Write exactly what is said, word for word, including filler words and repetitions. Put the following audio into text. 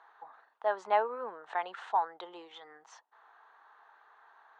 There was no room for any fond delusions.